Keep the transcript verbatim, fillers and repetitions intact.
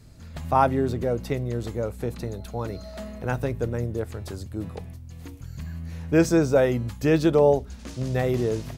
five years ago, ten years ago, fifteen and twenty. And I think the main difference is Google. This is a digital native